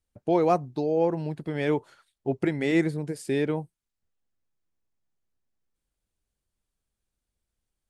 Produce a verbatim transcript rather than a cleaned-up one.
Pô, eu adoro muito o primeiro, o primeiro e o segundo, terceiro.